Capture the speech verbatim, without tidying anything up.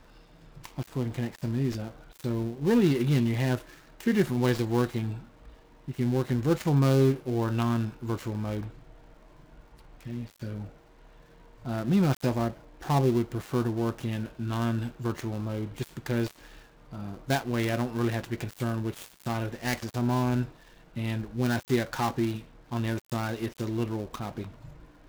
Let's go ahead and connect some of these up. So really, again, you have two different ways of working. You can work in virtual mode or non-virtual mode. Okay, so uh, me myself, I probably would prefer to work in non-virtual mode, just because uh, that way I don't really have to be concerned which side of the axis I'm on, and when I see a copy on the other side, it's a literal copy.